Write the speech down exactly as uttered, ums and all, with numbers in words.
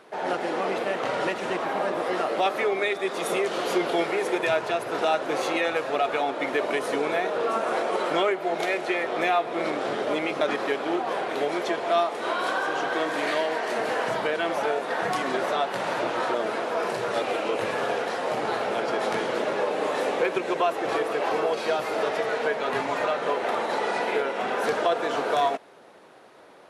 Dacă e vorbește, meciul decisiv pentru final. Va fi un meci decisiv, sunt convins că de această dată și ele vor avea un pic de presiune. Noi vom merge neavând nimica de pierdut, vom încerca să jucăm din nou, sperăm să fim lăsați să jucăm acest meci. Pentru că basketul este frumos și astăzi acest efect a demonstrat-o că se poate juca